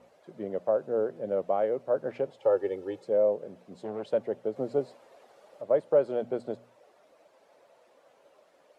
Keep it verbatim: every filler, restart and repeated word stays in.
to being a partner in a buyout partnerships targeting retail and consumer-centric businesses. A Vice President Business